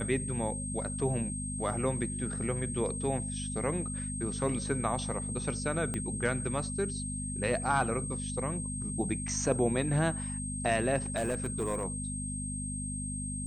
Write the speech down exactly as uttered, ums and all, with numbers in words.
بيدوا مو- وقتهم، واهلهم بيدوا يخلوهم يدوا وقتهم في الشطرنج، بيوصلوا لسن عشرة حداشر سنه بيبقوا جراند ماسترز، اللي هي اعلى رتبه في الشطرنج، وبيكسبوا منها الاف الاف الدولارات.